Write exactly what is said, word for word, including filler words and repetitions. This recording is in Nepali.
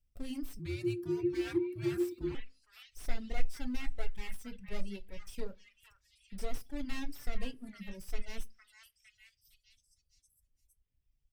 क्विन्सबेरीको म्याप प्रेसको संरक्षणमा प्रकाशित गरिएको थियो, जसको नाम सधैँ उनीहरूसँग